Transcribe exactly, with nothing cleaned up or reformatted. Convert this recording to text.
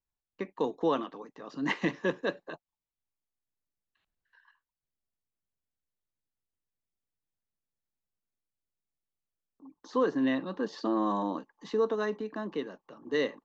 結構コアなとこ行ってますね。そうですね。私、その、仕事が アイティー 関係だったんで、